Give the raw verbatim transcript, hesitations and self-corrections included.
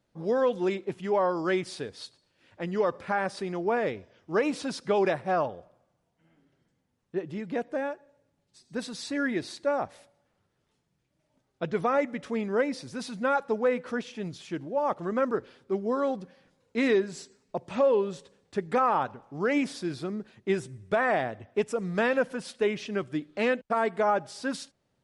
worldly if you are a racist and you are passing away. Racists go to hell. Do you get that? This is serious stuff. A divide between races. This is not the way Christians should walk. Remember, the world is opposed to God. Racism is bad. It's a manifestation of the anti-God system.